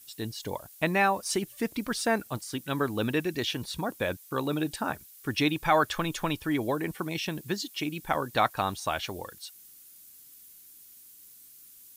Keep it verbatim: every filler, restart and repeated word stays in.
in-store. And now, save fifty percent on Sleep Number limited edition smart bed for a limited time. For J D Power twenty twenty-three award information, visit j d power dot com slash awards.